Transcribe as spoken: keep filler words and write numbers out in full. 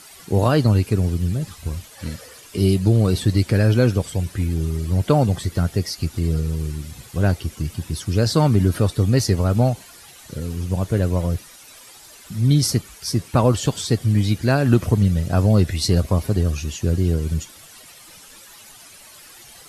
aux rails dans lesquels on veut nous mettre, quoi. Mmh. Et bon, et ce décalage-là, je le ressens depuis euh, longtemps. Donc c'était un texte qui était, euh, voilà, qui était, qui était sous-jacent. Mais le First of May, c'est vraiment, euh, je me rappelle avoir euh, mis cette, cette parole sur cette musique-là le premier mai. Avant, et puis c'est la première fois d'ailleurs que je suis allé. Euh,